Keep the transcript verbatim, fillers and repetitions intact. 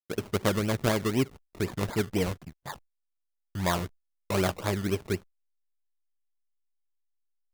و استفاده نکرده بود کریسمس رو بیان ما با لبخند گرفته